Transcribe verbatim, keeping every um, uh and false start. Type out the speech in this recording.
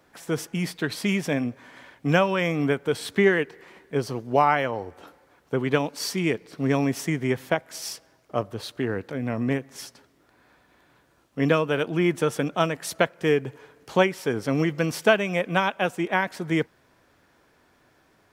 this Easter season, knowing that the Spirit is wild, that we don't see it. We only see the effects of the Spirit in our midst. We know that it leads us in unexpected places, and we've been studying it not as the Acts of the